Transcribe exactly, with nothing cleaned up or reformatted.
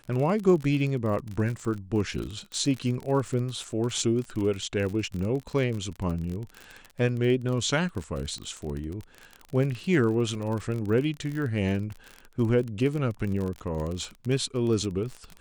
And why go beating about Brentford bushes, seeking orphans, forsooth, who had established no claims upon you, and made no sacrifices for you, when here was an orphan ready to your hand, who had given up in your cause Miss Elizabeth,